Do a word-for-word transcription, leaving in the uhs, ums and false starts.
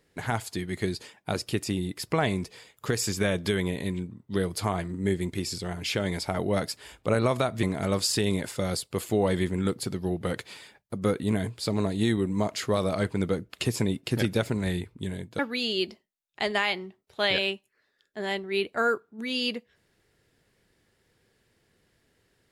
have to, because as Kitty explained, Chris is there doing it in real time, moving pieces around, showing us how it works. But I love that thing. I love seeing it first before I've even looked at the rule book. But, you know, someone like you would much rather open the book. Kitty, Kitty yeah. definitely, you know. Th- read and then play yeah. and then read, or read